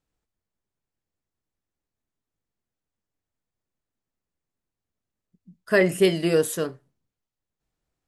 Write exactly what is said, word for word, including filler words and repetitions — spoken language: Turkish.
Kaliteli diyorsun.